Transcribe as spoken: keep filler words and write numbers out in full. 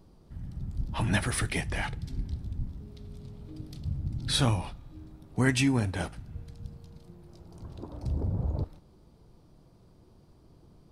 I'll never forget that. So, where'd you end up?